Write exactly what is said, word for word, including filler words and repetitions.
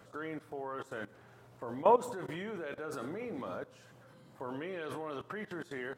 screen for us. And for most of you, that doesn't mean much. For me, as one of the preachers here,